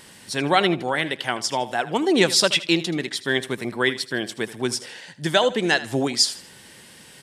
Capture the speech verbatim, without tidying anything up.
and running brand accounts and all of that, one thing you have such intimate experience with and great experience with was developing that voice